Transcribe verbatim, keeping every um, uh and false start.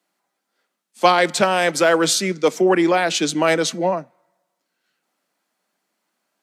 Five times I received the forty lashes minus one.